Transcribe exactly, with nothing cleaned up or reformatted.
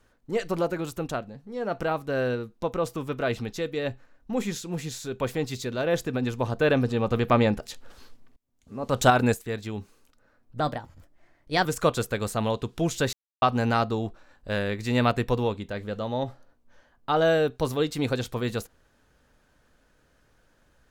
Nie, to dlatego, że jestem czarny. Nie, naprawdę, po prostu wybraliśmy ciebie. Musisz, musisz poświęcić się dla reszty, będziesz bohaterem, będziemy o tobie pamiętać. No to czarny stwierdził: dobra, ja wyskoczę z tego samolotu, puszczę się, padnę na dół, e, gdzie nie ma tej podłogi, tak wiadomo. Ale pozwolicie mi chociaż powiedzieć o...